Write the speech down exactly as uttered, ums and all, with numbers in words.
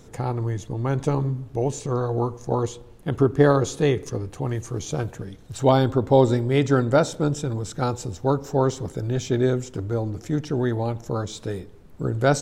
economy's momentum, bolster our workforce, and prepare our state for the twenty-first century. That's why I'm proposing major investments in Wisconsin's workforce with initiatives to build the future we want for our state. We're investing